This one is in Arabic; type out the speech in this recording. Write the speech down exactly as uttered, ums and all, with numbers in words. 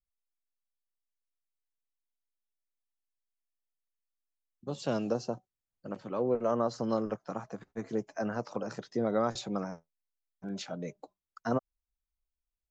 بص يا هندسة، أنا في الأول أنا أصلا أنا اللي اقترحت فكرة أنا هدخل آخر تيم يا جماعة عشان ما نعلنش عليكم.